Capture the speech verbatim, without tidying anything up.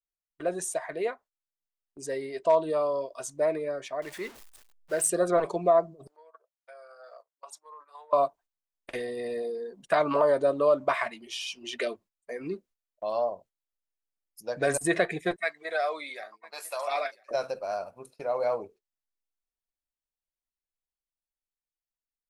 البلاد الساحليه زي ايطاليا، اسبانيا، مش عارف ايه. بس لازم أن يكون معاك باسبور، آه، باسبور اللي هو آه، بتاع المايه ده، اللي هو البحري، مش مش جو. فاهمني؟ اه ده كده. بس دي تكلفتها كبيره قوي يعني، لسه تدفع اقول لك لك كده هتبقى فلوس كتير قوي قوي.